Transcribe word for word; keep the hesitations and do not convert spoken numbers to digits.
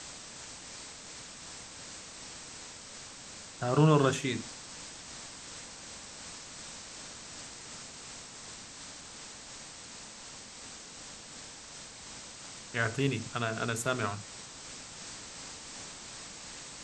هارون الرشيد. يعطيني، أنا أنا سامع.